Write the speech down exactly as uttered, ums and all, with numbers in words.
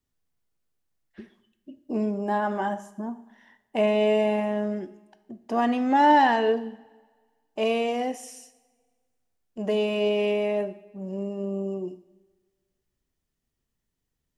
Mm, Nada más, ¿no? Em, ¿tu animal es de, mm,